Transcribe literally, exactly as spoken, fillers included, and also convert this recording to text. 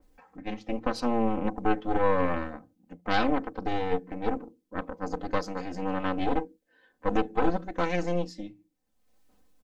Porque a gente tem que passar uma cobertura de primer para poder, primeiro, fazer a aplicação da resina na madeira, para depois aplicar a resina em si.